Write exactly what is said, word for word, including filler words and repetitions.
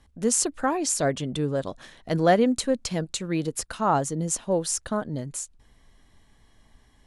This surprised Sergeant Doolittle and led him to attempt to read its cause in his host's countenance.